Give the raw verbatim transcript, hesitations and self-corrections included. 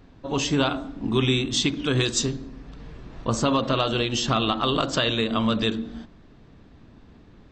অপশিরাগুলি সিক্ত হয়েছে। ওয়াসাবাতাল আজর ইনশাআল্লাহ, আল্লাহ চাইলে আমাদের